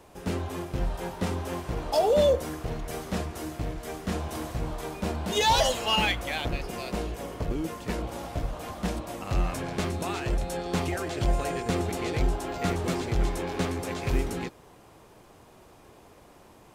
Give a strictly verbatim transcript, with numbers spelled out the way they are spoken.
Oh! Yes! Oh my god, nice touch. Move to. Um, but Gary just played it in the beginning, and it wasn't even, it didn't even get